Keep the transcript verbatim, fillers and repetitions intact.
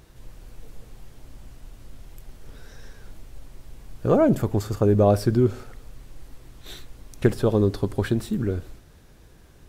Et voilà, une fois qu'on se sera débarrassé d'eux, quelle sera notre prochaine cible?